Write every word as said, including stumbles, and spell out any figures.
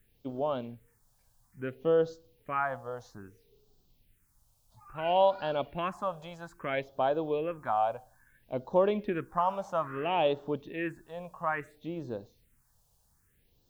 one, the first five verses. Paul, an apostle of Jesus Christ by the will of God, according to the promise of life which is in Christ Jesus,